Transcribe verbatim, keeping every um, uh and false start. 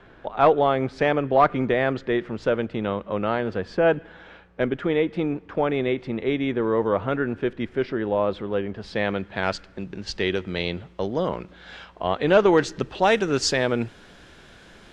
Outlying salmon blocking dams date from seventeen oh nine, as I said, and between eighteen twenty and eighteen eighty there were over one hundred fifty fishery laws relating to salmon passed in the state of Maine alone. Uh, in other words, the plight of the salmon